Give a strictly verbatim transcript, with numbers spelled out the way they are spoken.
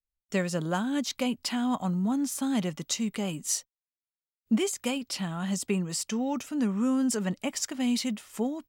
There is a large gate tower on one side of the two gates. This gate tower has been restored from the ruins of an excavated four